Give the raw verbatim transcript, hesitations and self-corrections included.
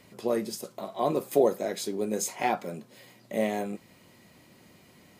Play just on the fourth, actually, when this happened. And